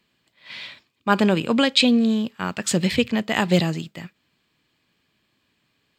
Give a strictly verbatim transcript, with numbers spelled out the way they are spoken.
Máte nový oblečení a tak se vyfiknete a vyrazíte.